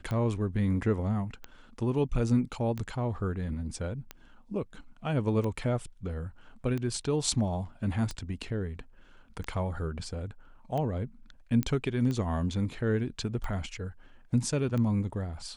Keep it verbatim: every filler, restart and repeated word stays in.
cows were being driven out, the little peasant called the cowherd in and said, "Look, I have a little calf there, but it is still small and has to be carried." The cowherd said, "All right," and took it in his arms and carried it to the pasture and set it among the grass.